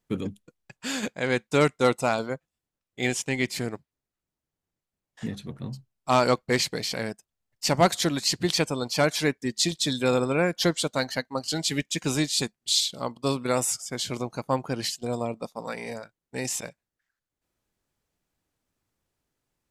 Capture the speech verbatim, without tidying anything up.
Okudum. Evet, dört dört abi. Yenisine geçiyorum. Geç bakalım. Aa yok, beş beş, evet. Çapak çurlu çipil çatalın çarçur ettiği çil çil liralara çöp çatan çakmakçının çivitçi kızı iç etmiş. Aa, bu da biraz şaşırdım, kafam karıştı liralarda falan ya. Neyse.